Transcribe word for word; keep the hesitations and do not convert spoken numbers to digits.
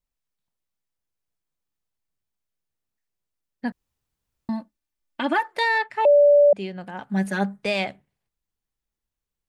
なんかアバター会っていうのがまずあって、